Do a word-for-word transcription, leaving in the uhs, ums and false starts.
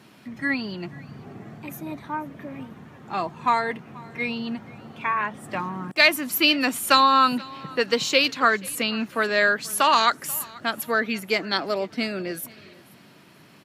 Green. I said hard green. Oh, hard green cast on. You guys have seen the song that the Shaytards sing for their socks. That's where he's getting that little tune, is